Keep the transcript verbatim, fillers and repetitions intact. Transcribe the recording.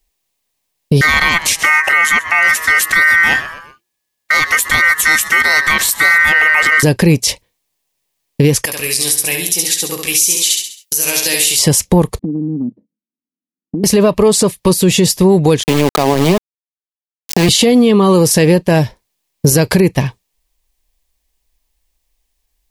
Я закрыть, веско произнес правитель, чтобы пресечь зарождающийся спор. Если вопросов по существу больше ни у кого нет, совещание Малого Совета закрыто.